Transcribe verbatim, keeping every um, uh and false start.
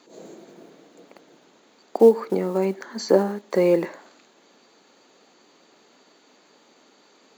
кухня война за отель